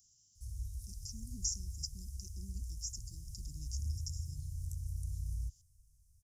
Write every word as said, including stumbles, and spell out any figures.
But Crane himself was not the only obstacle to the making of the film.